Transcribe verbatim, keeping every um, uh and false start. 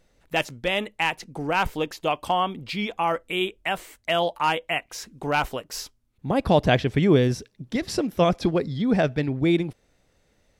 That's Ben at Graflix dot com, G R A F L I X, Graflix. My call to action for you is give some thought to what you have been waiting for.